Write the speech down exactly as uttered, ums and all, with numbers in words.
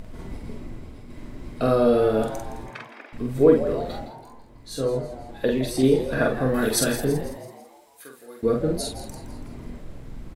Uh, Void build. So, as you see, I have Harmonic Siphon for Void weapons.